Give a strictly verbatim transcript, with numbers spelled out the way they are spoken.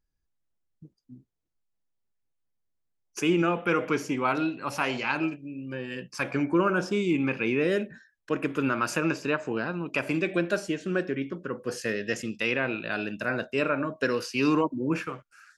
Sí, no, pero pues igual, o sea, ya me saqué un curón así y me reí de él, porque pues nada más era una estrella fugaz, ¿no? Que a fin de cuentas sí es un meteorito, pero pues se desintegra al, al entrar en la Tierra, ¿no? Pero sí duró mucho.